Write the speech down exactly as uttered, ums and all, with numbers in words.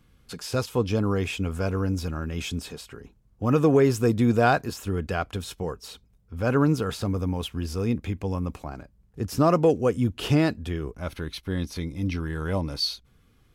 successful generation of veterans in our nation's history. One of the ways they do that is through adaptive sports. Veterans are some of the most resilient people on the planet. It's not about what you can't do after experiencing injury or illness.